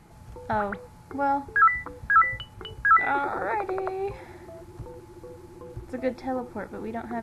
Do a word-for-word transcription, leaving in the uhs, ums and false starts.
Oh, well. Alrighty. It's a good teleport, but we don't have